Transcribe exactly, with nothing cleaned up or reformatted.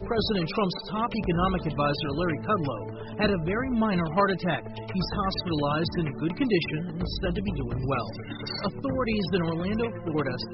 President Trump's top economic advisor, Larry Kudlow, had a very minor heart attack. He's hospitalized in good condition and said to be doing well. Authorities in Orlando, Florida